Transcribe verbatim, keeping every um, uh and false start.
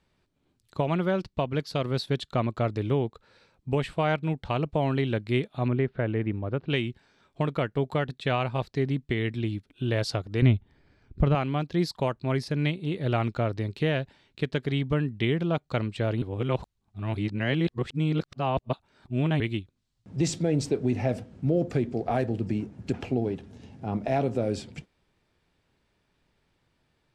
Commonwealth public service ਵਿੱਚ ਕੰਮ ਕਰਦੇ ਲੋਕ ਬੁਸ਼ਫਾਇਰ ਨੂੰ ਠੱਲ ਪਾਉਣ ਲਈ ਲੱਗੇ ਅਮਲੇ ਫੈਲੇ ਦੀ ਮਦਦ ਲਈ ਹੁਣ ਘੱਟੋ ਘੱਟ ਚਾਰ ਹਫ਼ਤੇ ਦੀ ਪੇਡ ਲੀਵ ਲੈ ਸਕਦੇ ਨੇ। ਪ੍ਰਧਾਨ ਮੰਤਰੀ ਸਕਾਟ ਮੋਰੀਸਨ ਨੇ ਇਹ ਐਲਾਨ ਕਰਦਿਆਂ ਕਿਹਾ ਕਿ ਤਕਰੀਬਨ ਡੇਢ ਲੱਖ ਕਰਮਚਾਰੀ ਹੋਵੇਗੀ। This means that we'd have more people able to be deployed um, out of those